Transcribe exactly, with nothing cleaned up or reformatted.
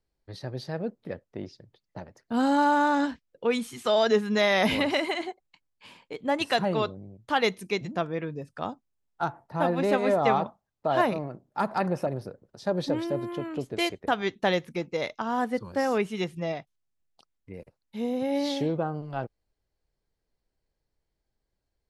しゃぶしゃぶってやって一緒に食べてくる。あー、美味しそうですね。え、何かこう、タレつけて食べるんですか？あ、タレしゃぶしゃぶしても。はい、うん、あ、あります、あります。しゃぶしゃぶしたとちょっとつけて。食べ、タレつけて。ああ、絶対美味しいですね。で、へえ。終盤がある。